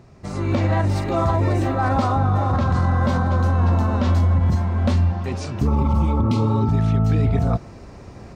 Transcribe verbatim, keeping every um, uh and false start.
It's a brave new world if you're big enough.